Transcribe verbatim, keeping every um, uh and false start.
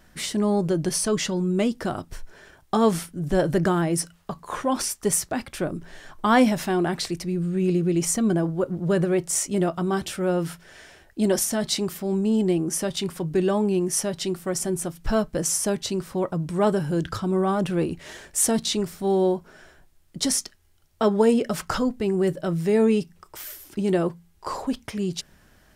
The, the social makeup of the, the guys across the spectrum, I have found actually to be really, really similar, w whether it's, you know, a matter of, you know, searching for meaning, searching for belonging, searching for a sense of purpose, searching for a brotherhood, camaraderie, searching for just a way of coping with a very, you know, quickly